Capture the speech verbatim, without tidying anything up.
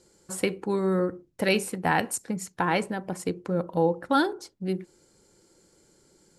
Passei por três cidades principais, né? Eu passei por Auckland, vivi